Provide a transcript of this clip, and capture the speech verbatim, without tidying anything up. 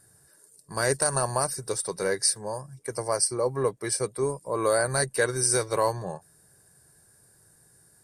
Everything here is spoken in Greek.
Μα ήταν αμάθητος στο τρέξιμο και το Βασιλόπουλο πίσω του ολοένα κέρδιζε δρόμο.